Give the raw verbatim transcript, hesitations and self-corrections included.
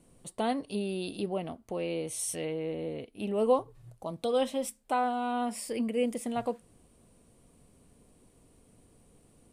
están y, y bueno, pues eh, y luego con todos estos ingredientes en la cocción